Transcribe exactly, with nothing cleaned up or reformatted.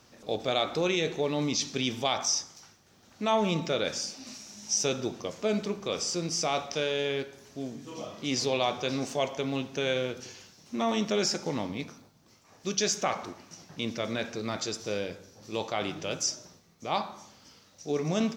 Operatorii economici privați n-au interes să ducă, pentru că sunt sate cu izolate, nu foarte multe, n-au interes economic. Duce statul internet în aceste localități, da? Urmând